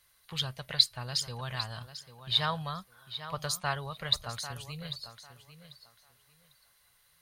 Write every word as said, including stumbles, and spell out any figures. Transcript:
posat a prestar la seua arada, i Jaume pot estar-ho a prestar els seus diners.